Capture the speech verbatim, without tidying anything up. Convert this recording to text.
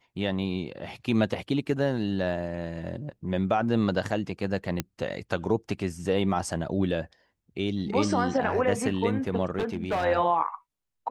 يعني احكي ما تحكي لي كده ال- من بعد ما دخلت كده كانت تجربتك ازاي مع سنة أولى؟ ايه ال... ايه بص، هو انا سنه اولى الأحداث دي اللي انت كنت في مريتي بيها؟ الضياع.